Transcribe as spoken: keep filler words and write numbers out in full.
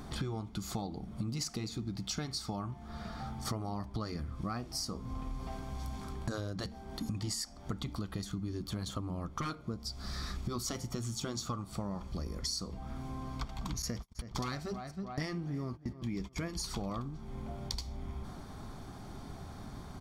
we want to follow. In this case will be the transform from our player, right? So uh, that in this particular case will be the transform of our truck, but we'll set it as a transform for our player. So we set, set private, private and we want it to be a transform